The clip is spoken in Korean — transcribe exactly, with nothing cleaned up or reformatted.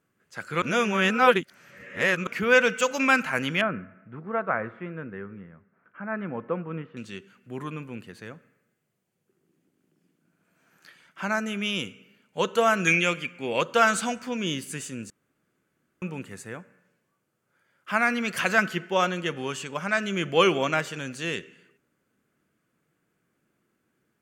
자, 그러는 뭐 옛날에 교회를 조금만 다니면 누구라도 알 수 있는 내용이에요. 하나님 어떤 분이신지 모르는 분 계세요? 하나님이 어떠한 능력 있고 어떠한 성품이 있으신지 모르는 분 계세요? 하나님이 가장 기뻐하는 게 무엇이고 하나님이 뭘 원하시는지